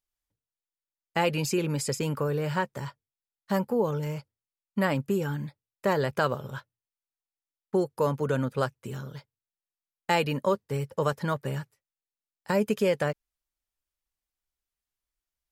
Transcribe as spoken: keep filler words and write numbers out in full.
Äidin silmissä sinkoilee hätä. Hän kuolee. Näin pian. Tällä tavalla. Puukko on pudonnut lattialle. Äidin otteet ovat nopeat. Äiti kietää.